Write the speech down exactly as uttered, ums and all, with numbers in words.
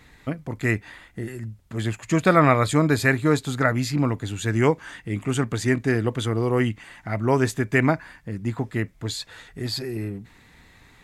¿eh? Porque eh, pues escuchó usted la narración de Sergio, esto es gravísimo lo que sucedió, e incluso el presidente López Obrador hoy habló de este tema, eh, dijo que pues es... Eh,